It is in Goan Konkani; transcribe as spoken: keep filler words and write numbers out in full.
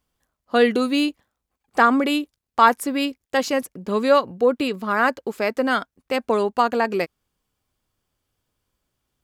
हळडुवी, तांबडी, पाचवी तशेंच धव्यो बोटी व्हाळांत उफेतना ते पळोवपाक लागले.